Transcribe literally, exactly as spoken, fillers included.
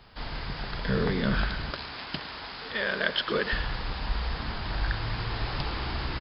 There we go. Yeah, that's good.